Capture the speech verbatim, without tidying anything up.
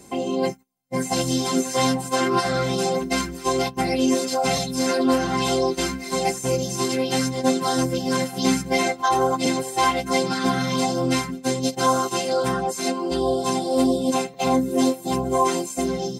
Everything I see.